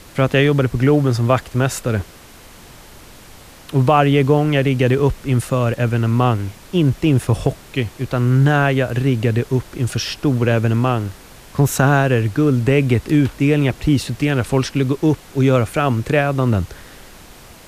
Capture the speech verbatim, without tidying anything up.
För att jag jobbade på Globen som vaktmästare. Och varje gång jag riggade upp inför evenemang, inte inför hockey, utan när jag riggade upp inför stora evenemang, konserter, guldägget, utdelningar, prisutdelningar, folk skulle gå upp och göra framträdanden,